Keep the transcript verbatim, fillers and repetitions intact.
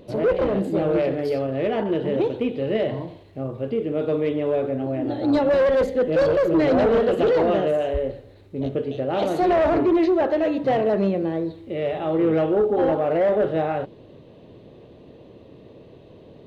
Nyawena, nyawena, grande, se petite, eh? No, petite, ma come nyawena che nyawena. Nyawena petite, ma nyawena grande. Una petita lama. E se lo ordine giocate la chitarra la mia mai. Eh, avrei un lavoro con la barriera,